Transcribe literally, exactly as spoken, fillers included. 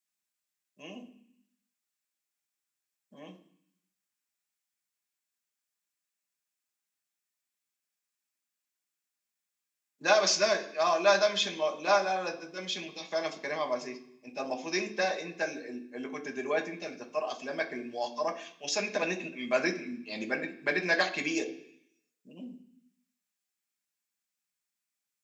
إمم، إمم، لأ بس ده آه، لأ ده مش الم لا، لا، لا، ده ده مش المتاح فعلًا في كريم عبد العزيز، أنت المفروض أنت أنت ال ال اللي كنت دلوقتي أنت اللي تختار أفلامك الموقّرة، خصوصًا إن أنت بنيت بنيت يعني بنيت بنيت نجاح كبير. إمم،